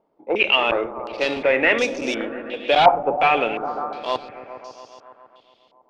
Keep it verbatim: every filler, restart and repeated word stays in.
A I can dynamically adapt the balance of